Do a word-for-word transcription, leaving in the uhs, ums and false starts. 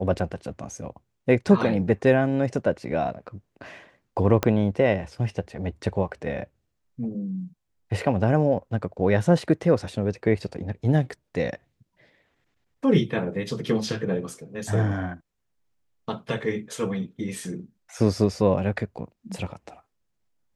おばちゃんたちだったんですよ。で、特にはい。ベテランの人たちがなんかご、ろくにんいて、その人たちがめっちゃ怖くて、うん。でしかも誰もなんかこう優しく手を差し伸べてくれる人といな、いなくて、一人いたらね、ちょっと気持ち悪くなりますけどね、そういうの。うん。全く、それもいいです。そうそうそう、あれは結構辛かったな。